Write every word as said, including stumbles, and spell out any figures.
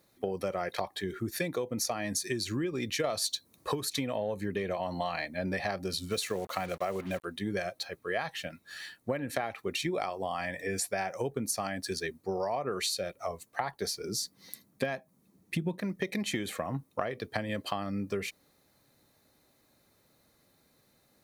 people that I talk to who think open science is really just posting all of your data online, and they have this visceral kind of I would never do that type reaction, when in fact what you outline is that open science is a broader set of practices that people can pick and choose from, right, depending upon their